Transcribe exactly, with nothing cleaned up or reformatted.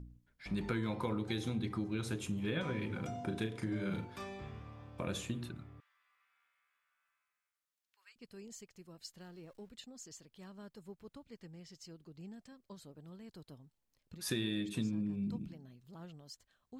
Je n'ai pas eu encore l'occasion de découvrir cet univers et euh, peut-être que euh, par la suite... Повеќето инсекти во Австралија обично се среќаваат во потоплите месеци од годината, особено летото. C'est une,